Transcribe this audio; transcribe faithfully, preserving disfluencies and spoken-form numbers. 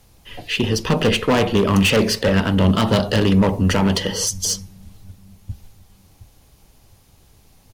She has published widely on Shakespeare and on other early modern dramatists.